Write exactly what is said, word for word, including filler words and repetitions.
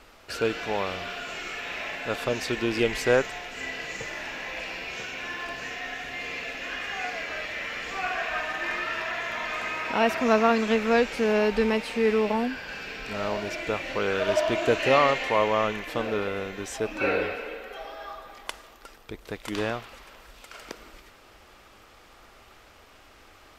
Ça pour euh, la fin de ce deuxième set. Est-ce qu'on va avoir une révolte euh, de Mathieu et Laurent? Ah, on espère pour les, les spectateurs, hein, pour avoir une fin de, de set euh, spectaculaire.